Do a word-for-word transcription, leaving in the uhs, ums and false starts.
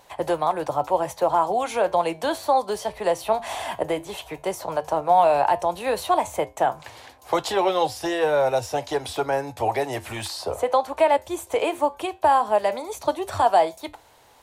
Demain, le drapeau restera rouge dans les deux sens de circulation. Des difficultés sont notamment attendues sur l'A sept. Faut-il renoncer à la cinquième semaine pour gagner plus ? C'est en tout cas la piste évoquée par la ministre du Travail qui